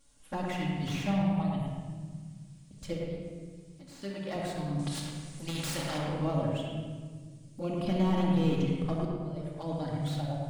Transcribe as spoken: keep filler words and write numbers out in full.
Fraction is shown by activity, and civic excellence leads to help of others. One cannot engage in public life all by himself.